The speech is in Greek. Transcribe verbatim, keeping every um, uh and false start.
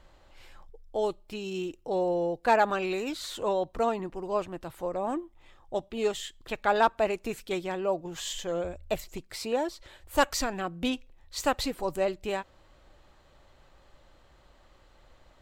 ότι ο Καραμανλής, ο πρώην Υπουργός Μεταφορών, ο οποίος και καλά παραιτήθηκε για λόγους ευθυξίας, θα ξαναμπεί στα ψηφοδέλτια